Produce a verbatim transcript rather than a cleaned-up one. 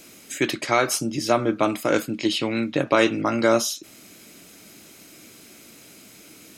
Führte Carlsen die Sammelbandveröffentlichung der beiden Mangas